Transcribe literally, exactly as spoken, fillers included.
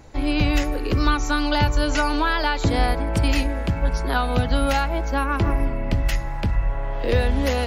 Here, keep my sunglasses on while I shed a tear. It's never the right time. Yeah, yeah.